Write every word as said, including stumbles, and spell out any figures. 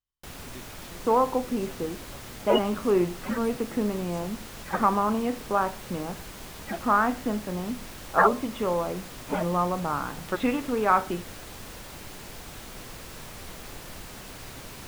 historical pieces that include Henry the Cumanian, The Harmonious Blacksmith, Surprise Symphony, Ode to Joy, and Lullaby. For two to three Aussies,